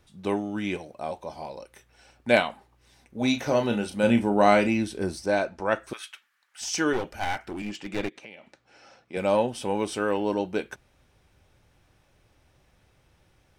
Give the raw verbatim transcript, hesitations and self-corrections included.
the real alcoholic. Now, we come in as many varieties as that breakfast cereal pack that we used to get at camp. You know, some of us are a little bit